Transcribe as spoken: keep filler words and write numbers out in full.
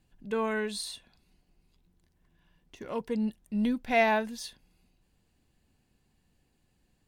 doors, to open new paths.